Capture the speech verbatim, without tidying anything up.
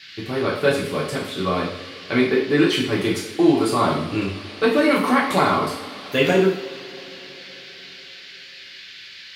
They play like thirtieth of July, tenth of July. I mean, they, they literally play gigs all the time. Mm. They play with Crack Cloud. They play with...